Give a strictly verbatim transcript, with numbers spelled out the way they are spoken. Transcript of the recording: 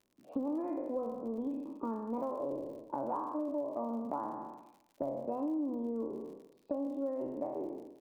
Hammered was released on Metal Age, a rock label owned by the then new Sanctuary Records.